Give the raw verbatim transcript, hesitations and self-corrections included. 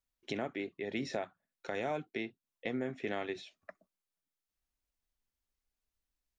Kinabi ja Riisa Kajalpi M M-finaalis.